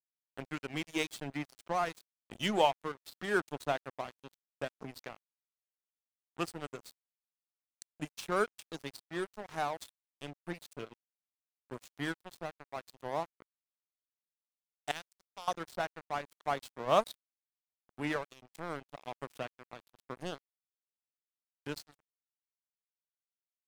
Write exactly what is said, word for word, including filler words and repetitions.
And through the mediation of Jesus Christ, you offer spiritual sacrifices that please God. Listen to this. The church is a spiritual house and priesthood where spiritual sacrifices are offered. As the Father sacrificed Christ for us, we are in turn to offer sacrifices for him. This is